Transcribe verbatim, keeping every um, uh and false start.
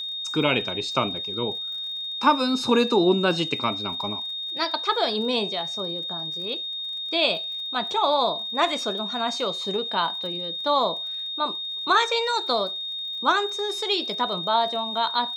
作られたりしたんだけど、多分それと同じって感じなんかな。なんか多分イメージはそういう感じで、まあ、今日なぜそれの話をするかというと、まあ、マージンノートワン、ツー、スリーって多分バージョンがあっ